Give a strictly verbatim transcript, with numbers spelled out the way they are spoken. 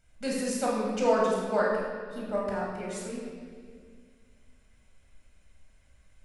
This is some of George's work, he broke out fiercely.